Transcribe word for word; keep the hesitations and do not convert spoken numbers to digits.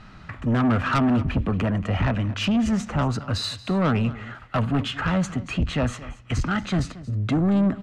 number of how many people get into heaven. Jesus tells a story of which tries to teach us it's not just doing